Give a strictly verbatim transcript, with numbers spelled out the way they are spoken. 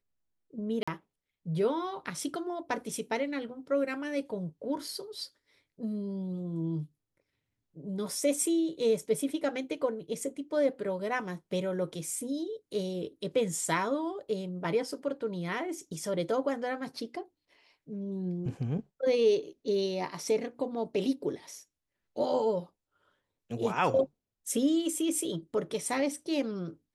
Mira, yo, así como participar en algún programa de concursos, mm, no sé si eh, específicamente con ese tipo de programas, pero lo que sí eh, he pensado en varias oportunidades y sobre todo cuando era más chica, mm, de eh, hacer como películas. Oh, y Wow. yo- sí, sí, sí, porque sabes que mm,